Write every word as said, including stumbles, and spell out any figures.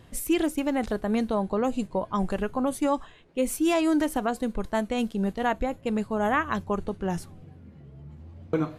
sí reciben el tratamiento oncológico, aunque reconoció que sí hay un desabasto importante en quimioterapia que mejorará a corto plazo. Bueno,